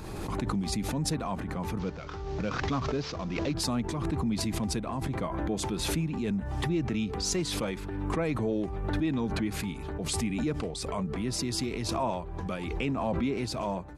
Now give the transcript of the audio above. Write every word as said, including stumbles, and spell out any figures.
Die Kommissie van Suid-Afrika verwittig. Rig klagtes aan die Uitsaai Klagtekommissie van Suid-Afrika, posbus vier een twee drie ses vyf Craig Hall twee nul twee vier of stuur die e-pos aan b c c s a by n a b s a